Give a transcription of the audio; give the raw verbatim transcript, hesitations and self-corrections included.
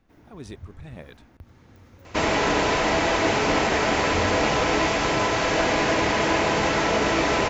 How is it prepared?